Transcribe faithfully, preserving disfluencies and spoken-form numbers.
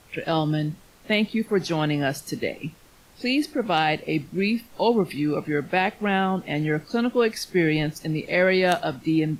Doctor Ellman, thank you for joining us today. Please provide a brief overview of your background and your clinical experience in the area of D and B.